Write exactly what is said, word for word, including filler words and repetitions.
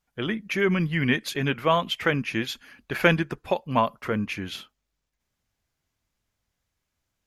Elite German units in advanced trenches defended the pockmarked trenches.